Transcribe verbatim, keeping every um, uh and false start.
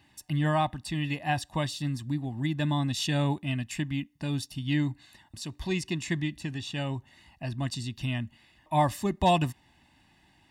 and your opportunity to ask questions. We will read them on the show and attribute those to you. So please contribute to the show as much as you can. Our football div-